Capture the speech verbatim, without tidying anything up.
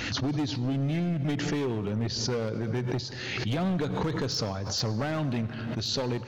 So with this renewed midfield and this uh, this younger, quicker side surrounding the solid